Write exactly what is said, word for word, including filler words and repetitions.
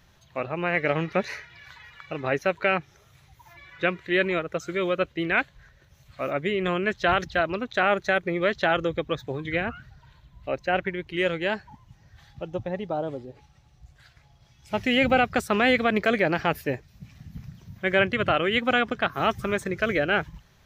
और हम आए ग्राउंड पर और भाई साहब का जंप क्लियर नहीं हो रहा था। सुबह हुआ था तीन आठ और अभी इन्होंने चार चार मतलब चार चार नहीं हुआ, चार दो के अप्रोक्स पहुँच गया और चार फीट भी क्लियर हो गया और दोपहरी बारह बजे। साथियों एक बार आपका समय एक बार निकल गया ना हाथ से, मैं गारंटी बता रहा हूँ, एक बार आपका हाथ समय से निकल गया ना